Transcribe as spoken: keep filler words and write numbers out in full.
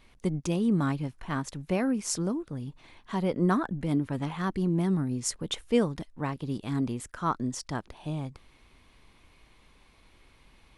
The day might have passed very slowly had it not been for the happy memories which filled Raggedy Andy's cotton-stuffed head.